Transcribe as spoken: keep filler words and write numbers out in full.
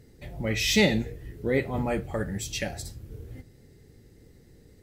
my shin right on my partner's chest.